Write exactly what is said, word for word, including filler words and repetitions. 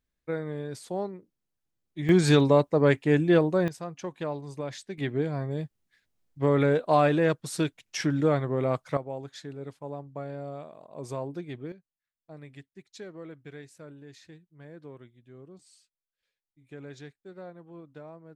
Yani son yüz yılda, hatta belki elli yılda insan çok yalnızlaştı gibi, hani böyle aile yapısı küçüldü, hani böyle akrabalık şeyleri falan bayağı azaldı gibi. Hani gittikçe böyle bireyselleşmeye doğru gidiyoruz. Gelecekte de hani bu devam